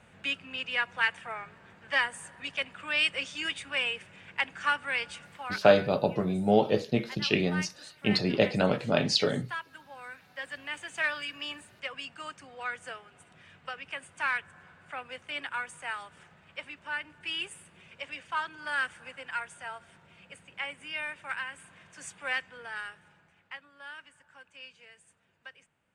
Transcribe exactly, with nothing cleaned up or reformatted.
big media platform. Thus, we can create a huge wave and coverage for... ...in favour of bringing more ethnic Fijians into the economic mainstream. Stop the war doesn't necessarily mean that we go to war zones, but we can start from within ourselves. If we find peace, if we found love within ourselves, it's easier for us to spread the love. And love is contagious, but it's